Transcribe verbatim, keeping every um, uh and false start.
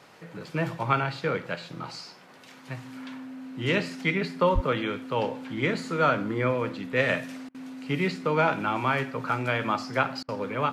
ですね、お話をいたします。イエス・キリストというと、イエスが名字でキリストが名前と考えますが、そうでは